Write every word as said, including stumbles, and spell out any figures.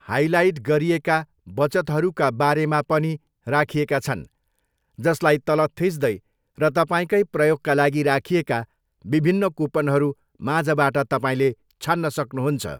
Highlight गरिएका बचतहरूका बारेमा पनि राखिएका छन्, जसलाई तल थिच्दै र तपाईँकै प्रयोगका लागि राखिएका विभिन्न कुपनहरू माझबाट तपाईँले छान्न सक्नुहुन्छ।